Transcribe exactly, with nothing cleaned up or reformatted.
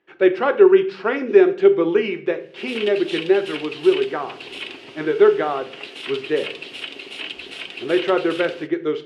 They tried to retrain them to believe that King Nebuchadnezzar was really God and that their God was dead. And they tried their best to get those